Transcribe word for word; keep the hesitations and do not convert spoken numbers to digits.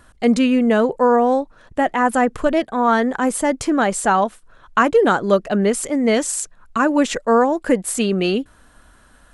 And do you know, Earl, that as I put it on, I said to myself, I do not look amiss in this. I wish Earl could see me.